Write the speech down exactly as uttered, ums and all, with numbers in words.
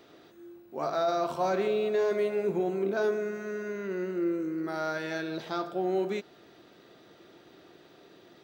وآخرين منهم لما يلحقوا بهم